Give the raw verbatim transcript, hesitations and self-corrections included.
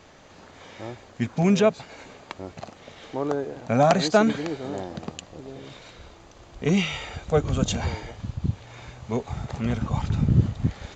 il Punjab, l'Aristan e poi cosa c'è? Boh, non mi ricordo.